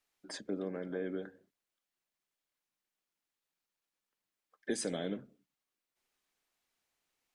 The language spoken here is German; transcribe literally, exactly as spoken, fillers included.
Zielperson ein Label? Ist in einem.